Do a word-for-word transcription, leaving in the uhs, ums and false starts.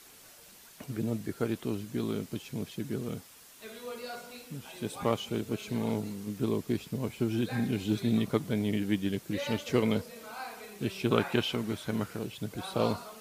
Бинод Бихари тоже белые, почему все белые? Все спрашивали, почему белого Кришну вообще в жизни, в жизни никогда не видели. Кришна черный. И Шрила Кешав Госвами Махарадж написал,